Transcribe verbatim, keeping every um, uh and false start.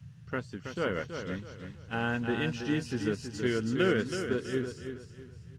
impressive show, actually. And it introduces us to a Lewis that is